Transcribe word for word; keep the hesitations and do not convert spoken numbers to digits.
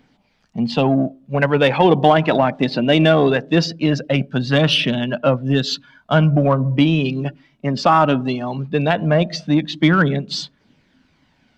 And so whenever they hold a blanket like this and they know that this is a possession of this unborn being inside of them, then that makes the experience